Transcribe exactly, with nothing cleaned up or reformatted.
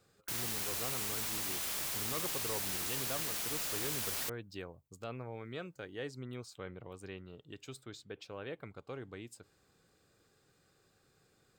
на глаза на многие вещи. Немного подробнее. Я недавно открыл свое небольшое дело. С данного момента я изменил свое мировоззрение. Я чувствую себя человеком, который боится